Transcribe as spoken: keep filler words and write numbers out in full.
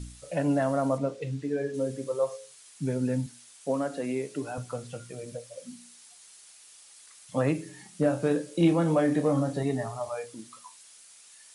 N lambda मतलब integrated multiple of wavelength होना चाहिए to have constructive interference, right. या फिर इवन मल्टीपल होना चाहिए लैम्बडा बाय टू का।